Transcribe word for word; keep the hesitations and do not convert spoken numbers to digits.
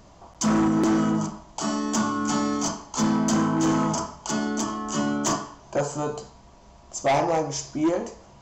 Das wird zweimal gespielt